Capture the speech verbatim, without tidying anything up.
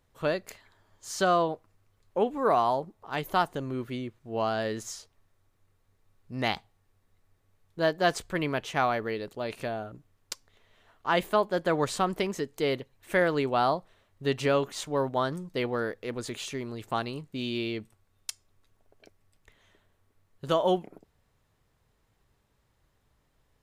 quick. So, overall, I thought the movie was meh. That that's pretty much how I rate it. Like, uh, I felt that there were some things it did fairly well. The jokes were one. They were. It was extremely funny. The the.